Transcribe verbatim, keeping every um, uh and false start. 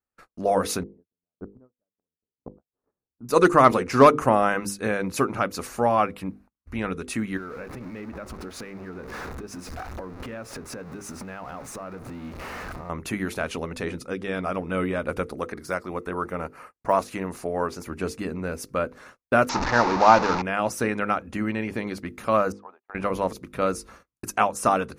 larceny. Other crimes like drug crimes and certain types of fraud can be under the two-year. I think maybe that's what they're saying here, that this is, our guest had said this is now outside of the um, two-year statute of limitations. Again, I don't know yet. I'd have to look at exactly what they were going to prosecute him for since we're just getting this. But that's apparently why they're now saying they're not doing anything, is because, or the Attorney General's office, because it's outside of the